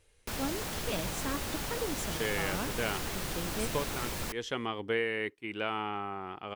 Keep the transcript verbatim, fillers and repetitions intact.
one kiss after cutting so far. שאתה יודע, I think it. סקוטלנד, יש שם הרבה קהילה